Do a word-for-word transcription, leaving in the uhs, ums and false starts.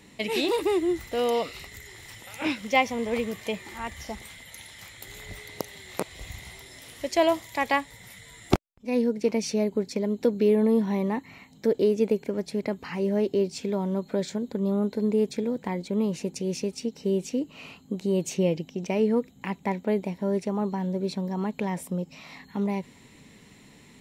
আর কি। তো যাই সামনে বাড়ি ঘুরতে। আচ্ছা তো চলো টাটা। যাই হোক, যেটা শেয়ার করছিলাম, তো বেরোনোই হয় না। তো এই যে দেখতে পাচ্ছ, এটা ভাই হয়, এর ছিল অন্নপ্রাশন, তো নিমন্ত্রণ দিয়েছিল, তার জন্য এসেছি এসেছি খেয়েছি গিয়েছি আর কি। যাই হোক, আর তারপরে দেখা হয়েছে আমার বান্ধবীর সঙ্গে, আমার ক্লাসমেট। আমরা